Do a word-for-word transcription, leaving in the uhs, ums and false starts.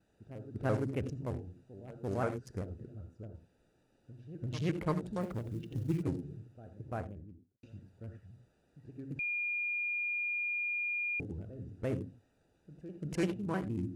If I would get home for a while ago to myself, and she had come to my cottage to wiggle if I had any expression, to explain my need